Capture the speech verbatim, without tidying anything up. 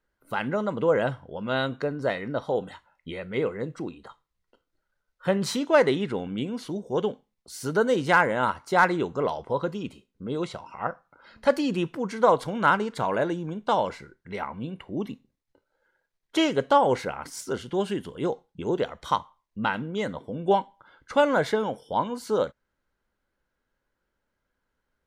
反正那么多人，我们跟在人的后面，也没有人注意到。很奇怪的一种民俗活动，死的那家人啊，家里有个老婆和弟弟，没有小孩。他弟弟不知道从哪里找来了一名道士，两名徒弟。这个道士啊，四十多岁左右，有点胖，满面的红光，穿了身黄色